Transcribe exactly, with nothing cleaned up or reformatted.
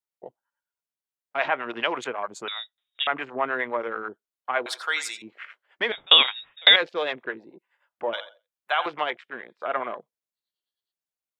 I haven't really noticed it, obviously. I'm just wondering whether I was crazy. Maybe I still am crazy, but that was my experience. I don't know.